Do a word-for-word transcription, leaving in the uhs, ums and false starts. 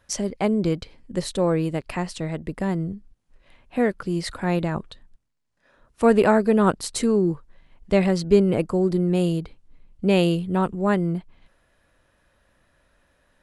had ended the story that Castor had begun, Heracles cried out, "For the Argonauts too there has been a golden maid, nay, not one,